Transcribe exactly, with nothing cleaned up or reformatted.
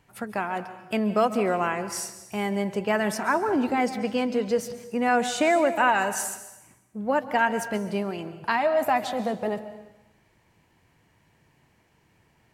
for God in both of your lives and then together. So I wanted you guys to begin to just, you know, share with us what God has been doing. I was actually the benefit